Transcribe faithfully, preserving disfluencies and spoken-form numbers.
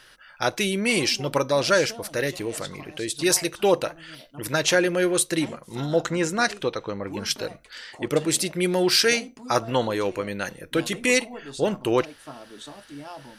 А ты имеешь, но продолжаешь повторять его фамилию. То есть, если кто-то в начале моего стрима мог не знать, кто такой Моргенштерн, и пропустить мимо ушей одно мое упоминание, то теперь он точно